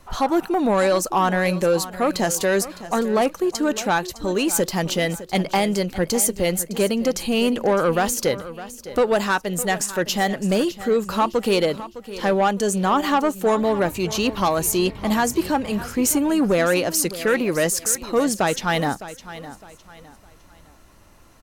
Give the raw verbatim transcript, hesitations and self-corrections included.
Public memorials honoring those protesters are likely to attract police attention and end in participants getting detained or arrested. But what happens next for Chen may prove complicated. Taiwan does not have a formal refugee policy and has become increasingly wary of security risks posed by China.